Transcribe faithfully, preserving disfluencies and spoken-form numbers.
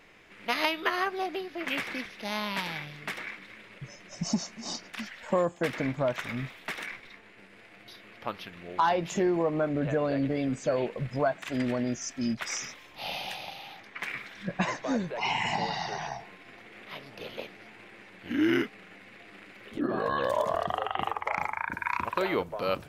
No, Mom, let me finish this game. Perfect impression. Punching walls. I too remember yeah, Dylan being so breathy when he speaks. I'm Dylan. I thought you were burping.